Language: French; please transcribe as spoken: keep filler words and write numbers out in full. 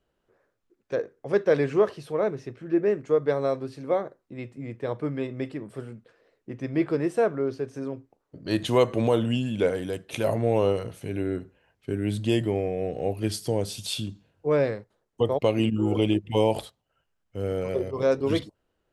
T'as- En fait, tu as les joueurs qui sont là, mais c'est plus les mêmes. Tu vois, Bernardo Silva, il, est- il était un peu mé- méca- enfin, je- il était méconnaissable euh, cette saison. Mais tu vois, pour moi, lui, il a, il a clairement euh, fait le, fait le sgeg en, en restant à City. Ouais. Pas que Par contre, Paris lui euh, ouvrait les portes. j'aurais euh, j'aurais adoré qu'il